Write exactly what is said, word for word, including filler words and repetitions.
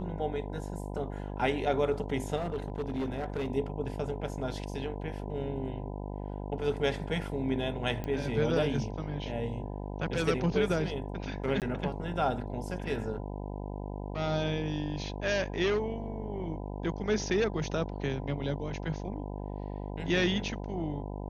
no momento necessitando. Aí agora eu tô pensando que eu poderia, né, aprender pra poder fazer um personagem que seja um, perf... um... uma pessoa que mexe com perfume, né, num R P G. É verdade, olha aí. Exatamente. É, aí, tá perdendo a oportunidade. Tá perdendo a oportunidade, com certeza. Mas é, eu eu comecei a gostar porque minha mulher gosta de perfume. Uhum. E aí, tipo,